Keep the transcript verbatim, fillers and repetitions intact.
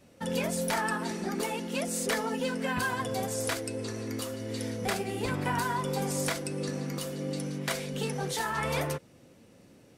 Baby, you got this. Keep on trying.